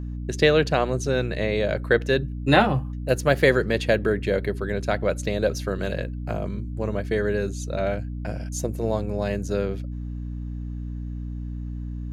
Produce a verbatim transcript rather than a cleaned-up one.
Is Taylor Tomlinson a uh, cryptid? No. That's my favorite Mitch Hedberg joke if we're going to talk about stand-ups for a minute. Um, one of my favorite is uh, uh, something along the lines of,